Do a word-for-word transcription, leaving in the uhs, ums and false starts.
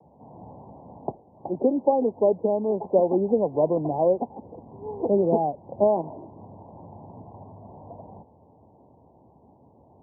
We couldn't find a sledgehammer, so we're using a rubber mallet. Look at that. Oh.